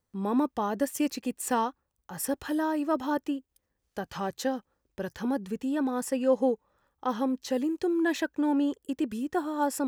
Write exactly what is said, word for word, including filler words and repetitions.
मम पादस्य चिकित्सा असफला इव भाति, तथा च प्रथमद्वितीयमासयोः अहं चलिन्तुं न शक्नोमि इति भीतः आसम्।